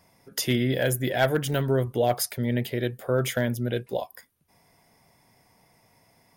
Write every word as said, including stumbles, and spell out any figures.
T as the average number of blocks communicated per transmitted block.